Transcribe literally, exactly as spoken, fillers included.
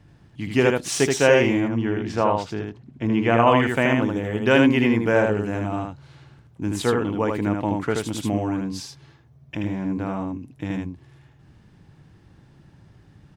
You get up at six a.m., you're exhausted, and you got all your family there. It doesn't get any better than uh, than certainly waking up on Christmas mornings and um, and